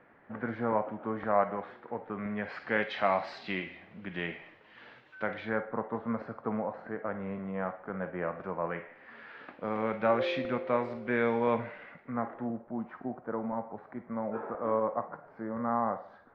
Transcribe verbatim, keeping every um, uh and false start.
obdržela tuto žádost od městské části kdy. Takže proto jsme se k tomu asi ani nijak nevyjadřovali. Další dotaz byl na tu půjčku, kterou má poskytnout akcionář